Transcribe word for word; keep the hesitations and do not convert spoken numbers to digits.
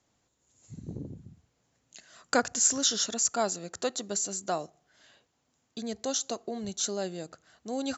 как ты слышишь рассказывай кто тебя создал и не то что умный человек но у них